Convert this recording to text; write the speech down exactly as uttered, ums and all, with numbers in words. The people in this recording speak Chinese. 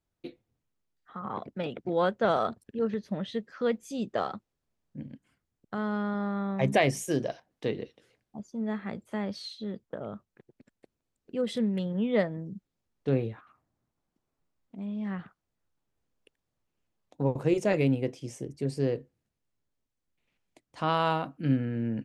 好，美国的，又是从事科技的，嗯嗯，还在世的，对对对，他现在还在世的，又是名人，对呀。哎呀，我可以再给你一个提示，就是他，嗯，